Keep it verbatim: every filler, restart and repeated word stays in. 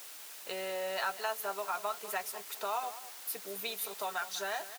euh, à place d'avoir à vendre tes actions plus tard, c'est pour vivre sur ton argent.